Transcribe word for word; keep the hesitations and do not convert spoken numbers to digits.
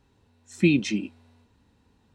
Fiji.